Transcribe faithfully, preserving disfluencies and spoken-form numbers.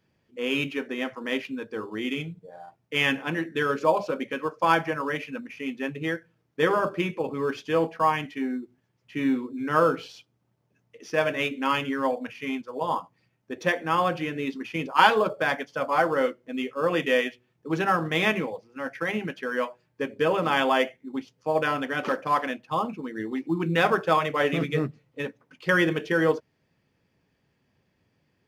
age of the information that they're reading. Yeah. And under, there is also, because we're five generations of machines into here, there are people who are still trying to to nurse seven, eight, nine-year-old machines along. The technology in these machines, I look back at stuff I wrote in the early days. It was in our manuals, it was in our training material that Bill and I, like, we fall down on the ground and start talking in tongues when we read. We, we would never tell anybody to even get and carry the materials